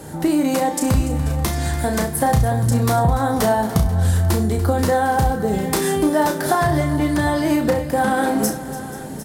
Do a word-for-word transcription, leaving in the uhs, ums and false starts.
Piriati anatsata mtima wanga kundikondabe ngakale ndinalibe kantu